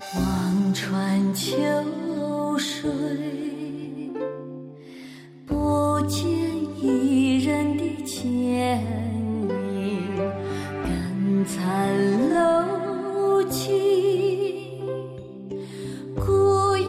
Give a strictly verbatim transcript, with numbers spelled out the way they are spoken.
望穿秋水，不见一人的剪影，更残楼